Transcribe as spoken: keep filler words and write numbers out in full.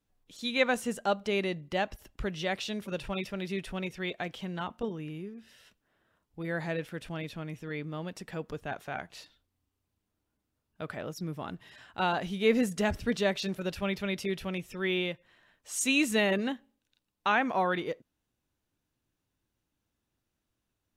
he gave us his updated depth projection for the twenty twenty-two twenty-three. I cannot believe we are headed for twenty twenty-three. Moment to cope with that fact. Okay, let's move on. Uh, he gave his depth projection for the twenty twenty-two twenty-three season. I'm already...